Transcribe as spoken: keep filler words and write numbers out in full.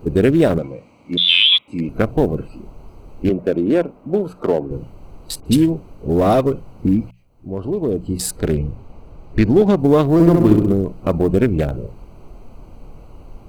дерев'яними і на поверхі. Інтер'єр був скромним. Стіл, лави, піч, можливо, якісь скрині. Підлога була глинобитною або дерев'яною.